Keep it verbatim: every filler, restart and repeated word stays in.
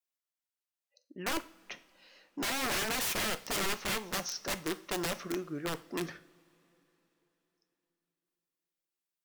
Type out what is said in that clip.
Lort, nå er det snart til å få vasket bort denne flugelorten.